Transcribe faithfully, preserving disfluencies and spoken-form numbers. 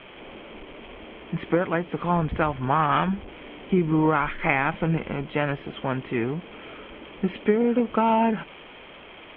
And Spirit likes to call himself Mom, Hebrew Rachaf in Genesis one two. The Spirit of God